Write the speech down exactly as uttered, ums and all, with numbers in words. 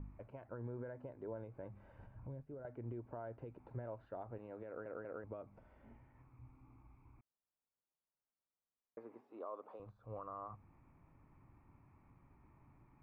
I can't remove it. I can't do anything. I'm gonna see what I can do. Probably take it to metal shop and you know get it, get it, get it. But as you can see, all the paint's worn off.